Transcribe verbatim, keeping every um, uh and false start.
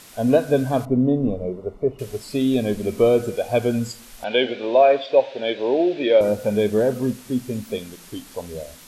and let them have dominion over the fish of the sea, and over the birds of the heavens, and over the livestock, and over all the earth, and over every creeping thing that creeps on the earth.